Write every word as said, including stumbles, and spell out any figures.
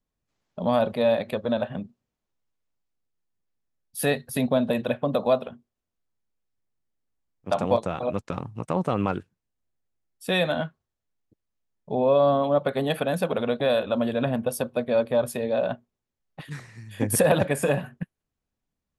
Vamos a ver qué, qué opina la gente. Sí, cincuenta y tres punto cuatro. No estamos tan, no Tampoco. está- no estamos tan mal. Sí, nada. Hubo una pequeña diferencia, pero creo que la mayoría de la gente acepta que va a quedar ciega, sea lo que sea.